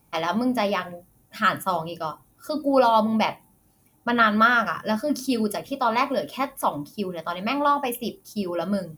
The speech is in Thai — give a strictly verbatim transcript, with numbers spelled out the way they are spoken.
แล้วมึงจะยังหารสองอีกเหรอคือกูรอมึงแบบมานานมากอะแล้วคือคิวจากที่ตอนแรกเหลือแค่สองคิวเนี่ยตอนนี้แม่งล่อไปสิบคิวแล้วมึง